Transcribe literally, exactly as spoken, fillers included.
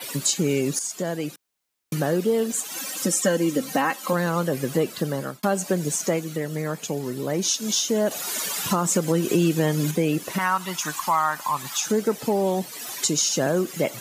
to study motives, to study the background of the victim and her husband, the state of their marital relationship, possibly even the poundage required on the trigger pull to show that